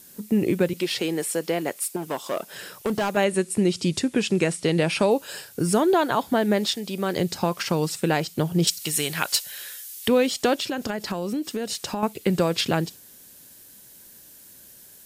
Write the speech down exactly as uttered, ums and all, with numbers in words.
über die Geschehnisse der letzten Woche. Und dabei sitzen nicht die typischen Gäste in der Show, sondern auch mal Menschen, die man in Talkshows vielleicht noch nicht gesehen hat. Durch Deutschland dreitausend wird Talk in Deutschland